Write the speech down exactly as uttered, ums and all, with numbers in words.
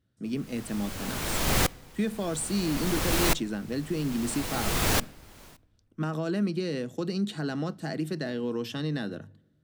میگیم اعتماد به نفس. توی فارسی این دوتا یه چیزن ولی توی انگلیسی فرق داره. مقاله میگه خود این کلمات تعریف دقیق و روشنی ندارن.